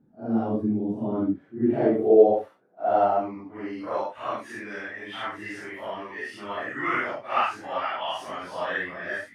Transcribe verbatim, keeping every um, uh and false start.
and that was in wartime. We came fourth. Um, we got punked in the in the Champions League semi-final against United. We would have got blasted by that last time side anyway.